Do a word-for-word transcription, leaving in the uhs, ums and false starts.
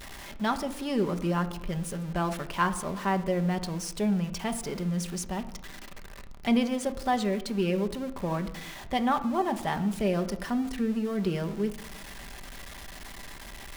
Not a few of the occupants of Belpher Castle had their mettle sternly tested in this respect, and it is a pleasure to be able to record that not one of them failed to come through the ordeal with